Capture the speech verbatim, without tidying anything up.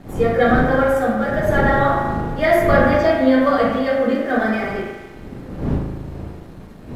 या क्रमांकावर संपर्क साधावा. या स्पर्धेचे नियम व अटी या पुढील प्रमाणे आहेत.